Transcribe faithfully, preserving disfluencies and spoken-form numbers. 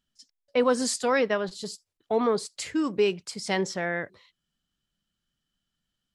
it was a story that was just almost too big to censor.